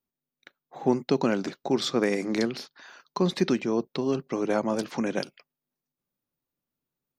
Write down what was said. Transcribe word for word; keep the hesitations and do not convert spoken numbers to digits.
Junto con el discurso de Engels, constituyó todo el programa del funeral.